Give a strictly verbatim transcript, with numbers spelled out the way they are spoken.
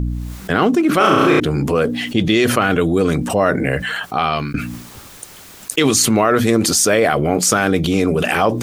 And I don't think he found a victim, but he did find a willing partner. Um, it was smart of him to say, I won't sign again without